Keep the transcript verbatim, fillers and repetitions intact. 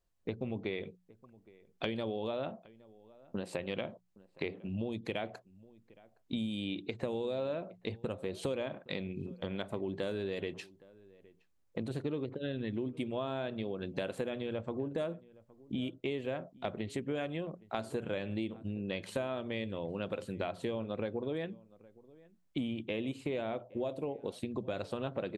Es como que hay una abogada, una señora, que es muy crack, y esta abogada es profesora en, en una facultad de Derecho. Entonces creo que están en el último año o en el tercer año de la facultad y ella a principio de año hace rendir un examen o una presentación, no recuerdo bien, y elige a cuatro o cinco personas para que